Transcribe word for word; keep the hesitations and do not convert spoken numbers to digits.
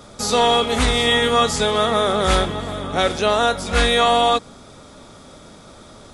صبحی واسه من هر جا عطر یاد